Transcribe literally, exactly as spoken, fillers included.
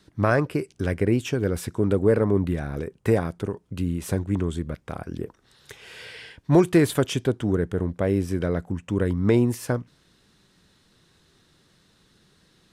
ma anche la Grecia della Seconda Guerra Mondiale, teatro di sanguinose battaglie. Molte sfaccettature per un paese dalla cultura immensa,